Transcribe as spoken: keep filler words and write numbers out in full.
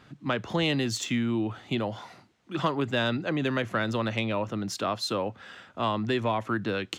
my plan is to, you know, hunt with them. I mean, they're my friends. I want to hang out with them and stuff. So um, they've offered to